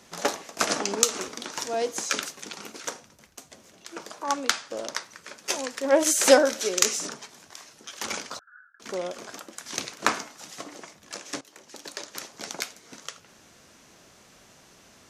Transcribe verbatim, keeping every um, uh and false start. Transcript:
movie. What? Comic book. Oh, there's a circus. Comic book.